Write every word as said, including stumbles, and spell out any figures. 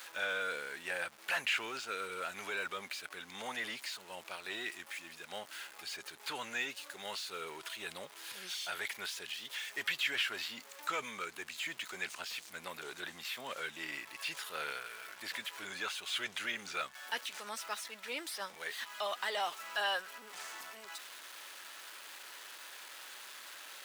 Il euh, y a plein de choses, euh, un nouvel album qui s'appelle Mon Élix, on va en parler, et puis évidemment de cette tournée qui commence euh, au Trianon, oui. avec Nostalgie. Et puis tu as choisi, comme d'habitude, tu connais le principe maintenant de, de l'émission, euh, les, les titres. Euh, qu'est-ce que tu peux nous dire sur Sweet Dreams? Ah, tu commences par Sweet Dreams? Oui. Oh, alors... Euh,